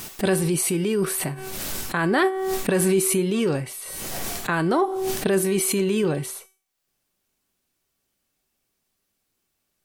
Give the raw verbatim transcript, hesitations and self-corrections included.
развеселился. Она развеселилась. Оно развеселилось.